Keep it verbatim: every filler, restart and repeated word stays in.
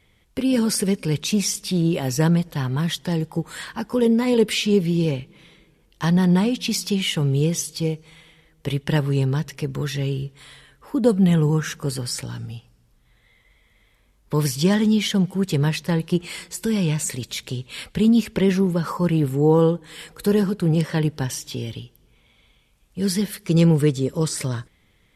Pri jeho svetle čistí a zametá maštaľku, ako len najlepšie vie, a na najčistejšom mieste pripravuje Matke Božej chudobné lôžko so oslami. Vo vzdialenejšom kúte maštaľky stoja jasličky, pri nich prežúva chorý vôl, ktorého tu nechali pastieri. Jozef k nemu vedie osla,